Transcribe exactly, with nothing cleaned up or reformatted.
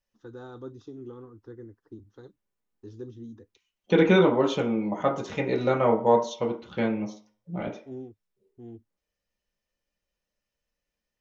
فده بادي شيمينج لو انا قلت لك انك تخين، فاهم؟ مش ده مش بايدك. كده كده ما بقولش ان حد تخين الا انا وبعض اصحابي التخان مثلا، عادي. مم. مم.